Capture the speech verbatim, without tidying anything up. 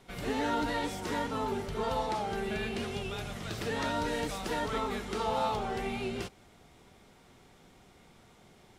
Fill this temple with glory. Fill this temple with glory.